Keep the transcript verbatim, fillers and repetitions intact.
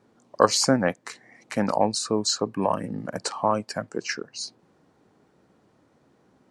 Arsenic can also sublime at high temperatures.